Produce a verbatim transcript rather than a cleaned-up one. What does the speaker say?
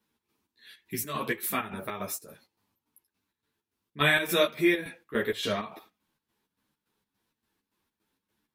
He's not a big fan of Alistair. My eyes up here, Gregor Sharp.